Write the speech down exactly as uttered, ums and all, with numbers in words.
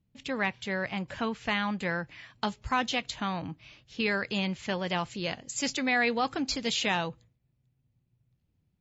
Director and co-founder of Project Home here in Philadelphia. Sister Mary, welcome to the show.